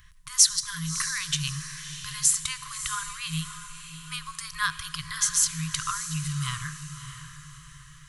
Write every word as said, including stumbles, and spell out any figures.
This was not encouraging, but as the Duke went on reading, Mabel did not think it necessary to argue the matter.